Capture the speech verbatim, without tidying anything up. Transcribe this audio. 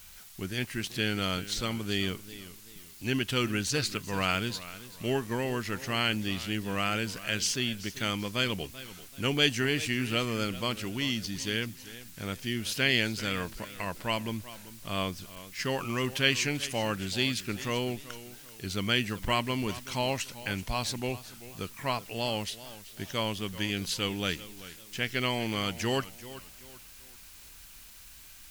With interest in uh, some of the uh, nematode-resistant varieties, more growers are trying these new varieties as seed become available. No major issues other than a bunch of weeds, he said, and a few stands that are, are a problem. Uh, shortened rotations for disease control is a major problem with cost and possible the crop loss because of being so late. Checking on uh, George.